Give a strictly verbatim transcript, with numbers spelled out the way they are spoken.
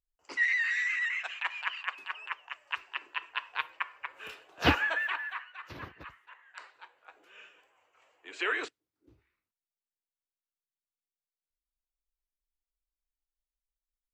You serious?